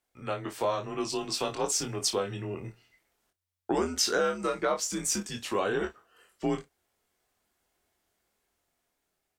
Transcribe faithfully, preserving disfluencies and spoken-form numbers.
lang gefahren oder so und es waren trotzdem nur zwei Minuten. Und ähm, dann gab es den City Trial, wo